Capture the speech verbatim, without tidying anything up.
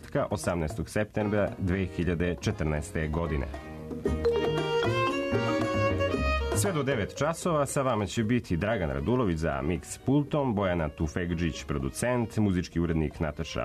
osamnaestog septembra dve hiljade četrnaeste. godine. Sve do devet časova sa vama će biti Dragan Radulović za Mix pultom, Bojana Tufegđić producent, muzički urednik Nataša